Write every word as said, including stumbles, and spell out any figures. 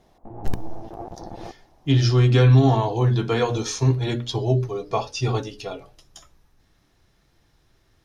Il joue également un rôle de bailleur de fonds électoraux pour le Parti radical.